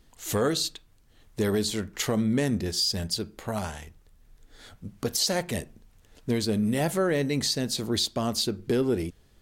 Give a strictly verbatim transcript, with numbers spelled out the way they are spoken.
First, there is a tremendous sense of pride. But second, there's a never-ending sense of responsibility.